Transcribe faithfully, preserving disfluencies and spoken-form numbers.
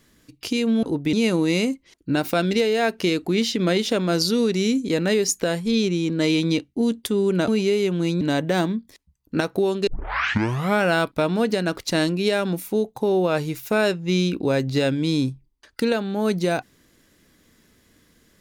kimu ubenyewe na familia yake kuishi maisha mazuri yanayostahili na yenye utu na yeye mwenye na Adamu, na kuongeza mshahara pamoja na kuchangia mfuko wa hifadhi wa jamii. Kila mmoja